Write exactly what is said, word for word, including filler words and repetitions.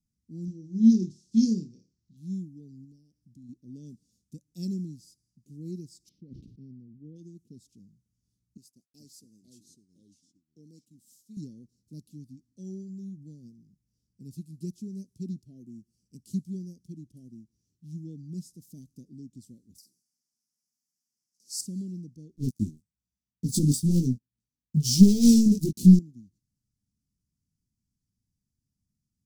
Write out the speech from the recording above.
when you're really feeling it, you will not be alone. The enemy's greatest trick in the world of the Christian is to isolate, isolate you, or make you feel like you're the only one. And if he can get you in that pity party and keep you in that pity party, you will miss the fact that Luke is right with you. Someone in the boat with you. And so this morning, join the community.